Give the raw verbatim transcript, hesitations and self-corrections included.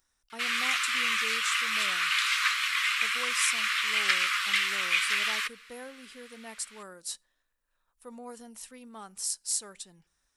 I am not to be engaged for more." Her voice sank lower and lower so that I could barely hear the next words. "For more than three months, certain."